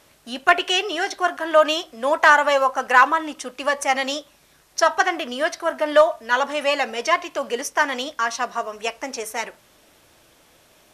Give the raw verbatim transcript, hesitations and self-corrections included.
ఇప్పటికే నియోజకవర్గంలోని నూట అరవై ఒక్క గ్రామాల్ని చుట్టి వచ్చానని, చొప్పదండి నియోజకవర్గంలో నలభై వేల మెజార్టీతో గెలుస్తానని ఆశాభావం వ్యక్తం చేశారు.